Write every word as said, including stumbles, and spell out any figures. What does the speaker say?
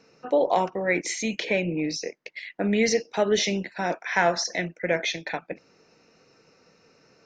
The couple operates C K Music, a music publishing house and production company.